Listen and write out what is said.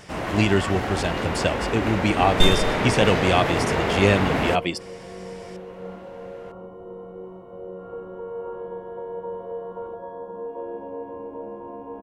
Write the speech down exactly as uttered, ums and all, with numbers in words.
leaders will present themselves. It will be obvious. He said it'll be obvious to the G M, it'll be obvious.